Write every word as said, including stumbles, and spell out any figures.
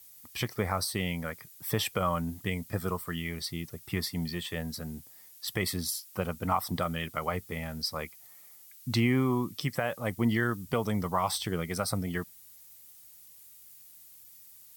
particularly how seeing like Fishbone being pivotal for you to see like P O C musicians and spaces that have been often dominated by white bands. Like, do you keep that, like when you're building the roster, like, is that something you're